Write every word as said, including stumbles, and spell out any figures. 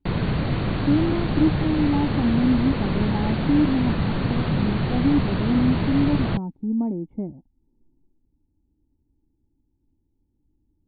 કૃષ્ણના સંબંધી પદેલા શિવના ભક્તો અને કહી હૃદયની સુંદર ઝાંખી મળે છે.